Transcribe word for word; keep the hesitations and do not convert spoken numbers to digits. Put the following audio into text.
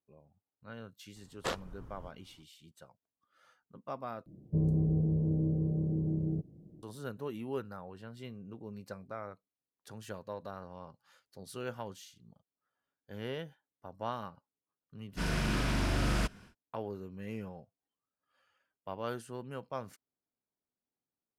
咯。那有其实就专门跟爸爸一起洗澡。那爸爸总是很多疑问啊，我相信如果你长大从小到大的话，总是会好奇嘛。诶，爸爸，你啊我的没有，爸爸就说没有办法。